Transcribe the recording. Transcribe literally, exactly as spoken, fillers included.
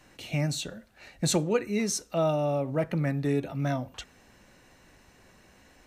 cancer. And so what is a recommended amount?